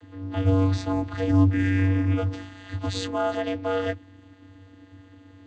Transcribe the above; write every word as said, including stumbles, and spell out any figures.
Allons, sans préambule, au soir elle est prête.